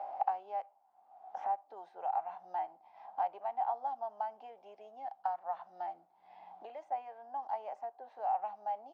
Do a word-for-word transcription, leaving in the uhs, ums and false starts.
ayat satu surah Ar-Rahman, ha, di mana Allah memanggil dirinya Ar-Rahman. Bila saya renung ayat satu surah Ar-Rahman ni,